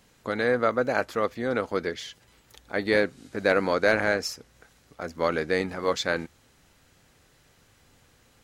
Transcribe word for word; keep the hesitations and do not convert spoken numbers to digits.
کنه و بعد اطرافیان خودش، اگر پدر و مادر هست از والدین باشن،